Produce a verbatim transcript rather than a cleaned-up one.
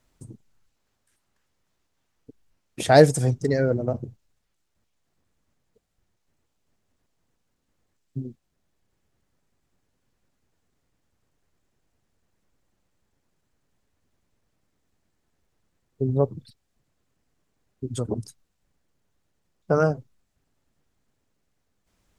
مش عارف انت فهمتني قوي ولا لا. مم. بالظبط. بالظبط. تمام.